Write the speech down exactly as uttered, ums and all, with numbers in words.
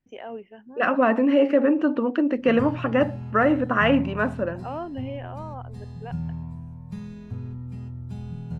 قوي فاهمه. لا وبعدين هي كبنت انتوا ممكن تتكلموا في حاجات برايفت عادي مثلا. اه ما هي اه بس لا.